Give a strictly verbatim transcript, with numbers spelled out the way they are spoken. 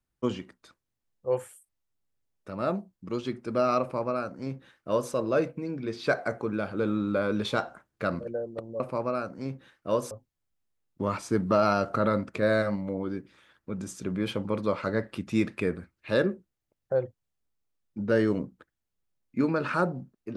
بروجكت. اوف. تمام. بروجكت بقى اعرف عباره عن ايه؟ اوصل لايتنينج للشقه كلها، لل... لشقه لا كامله. اله الا الله. اعرف عباره عن ايه؟ اوصل واحسب بقى كارنت كام و... والديستريبيوشن برضه، حاجات كتير كده. حلو. حلو. ده يوم يوم الحد